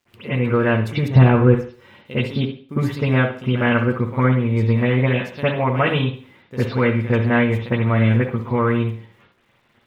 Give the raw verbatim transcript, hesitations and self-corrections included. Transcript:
and then go down to two tablets and keep boosting up the amount of liquid chlorine you're using. Now you're going to spend more money this way because now you're spending money on liquid chlorine